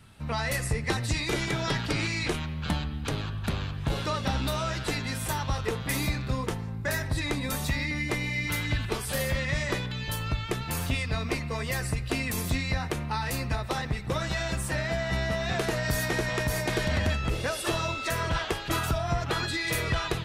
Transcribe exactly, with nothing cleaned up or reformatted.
Pra esse gatinho aqui, toda noite de sábado eu pinto pertinho de você, que não me conhece, que um dia ainda vai me conhecer. Eu sou um cara que todo dia